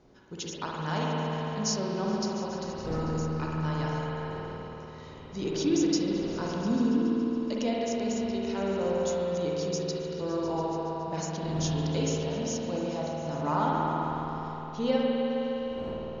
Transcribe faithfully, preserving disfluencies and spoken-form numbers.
which is agnai, and so nominative vocative verb is agnaya. The accusative, agni, again is basically parallel to the accusative plural of masculine short A stems, where we have nara. Here,